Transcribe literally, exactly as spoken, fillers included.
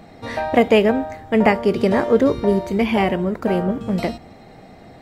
പ്രത്യേകം ഉണ്ടാക്കിയിരിക്കുന്ന ഒരു വീറ്റിൻ്റെ ഹെയർ റിമൂവൽ ക്രീമും ഉണ്ട്.